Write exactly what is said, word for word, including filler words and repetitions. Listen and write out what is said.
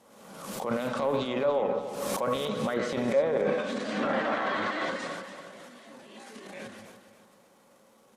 คนนั้นเขาฮีโร่คนนี้ไมซินเดอร์